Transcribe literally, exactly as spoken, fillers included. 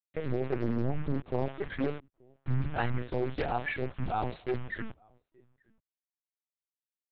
wurde London fortgeführt, um eine solche Abschottung ausdenken.